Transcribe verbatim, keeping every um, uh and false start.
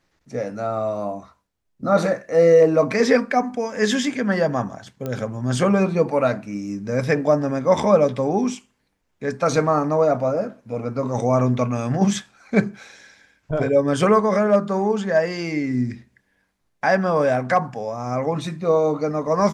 Que no, no sé, eh, lo que es el campo, eso sí que me llama más. Por ejemplo, me suelo ir yo por aquí. De vez en cuando me cojo el autobús, que esta semana no voy a poder porque tengo que jugar un torneo de mus. Pero me suelo coger el autobús y ahí, ahí me voy al campo, a algún sitio que no conozco.